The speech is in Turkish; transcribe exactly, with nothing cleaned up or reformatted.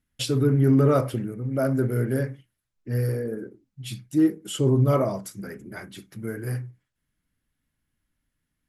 başladığım yılları hatırlıyorum. Ben de böyle e, ciddi sorunlar altındaydım. Yani ciddi böyle